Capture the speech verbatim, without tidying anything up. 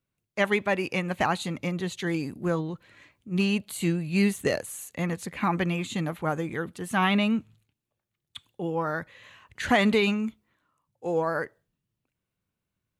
everybody in the fashion industry will need to use this. And it's a combination of whether you're designing or trending or